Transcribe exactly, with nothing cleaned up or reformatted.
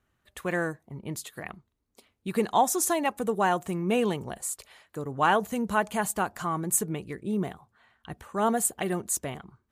Twitter, and Instagram. You can also sign up for the Wild Thing mailing list. Go to wild thing podcast dot com and submit your email. I promise I don't spam.